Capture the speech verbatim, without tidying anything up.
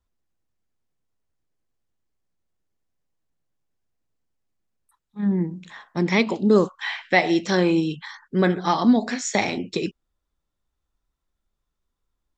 Ừ, mình thấy cũng được. Vậy thì mình ở một khách sạn chỉ